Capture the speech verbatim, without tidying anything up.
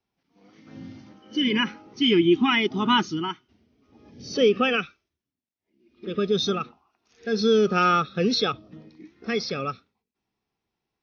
这里呢就有一块托帕石了，这一块呢，这块就是了，但是它很小，太小了。